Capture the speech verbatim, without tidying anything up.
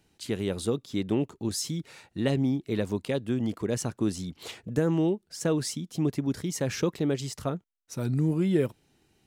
Thierry Herzog, qui est donc aussi l'ami et l'avocat de Nicolas Sarkozy. D'un mot, ça aussi, Timothée Boutry, ça choque les magistrats ? Ça nourrit